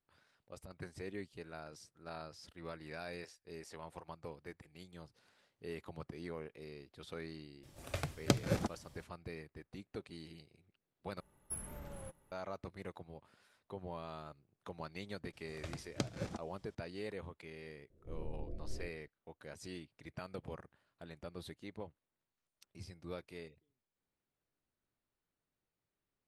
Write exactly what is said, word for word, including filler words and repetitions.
bastante en serio y que las, las rivalidades eh, se van formando desde niños. Eh, como te digo, eh, yo soy eh, bastante fan de, de TikTok y bueno, cada rato miro como, como a, como a niños de que dice "A- aguante Talleres" o que, o no sé, o que así gritando por alentando a su equipo. Y sin duda que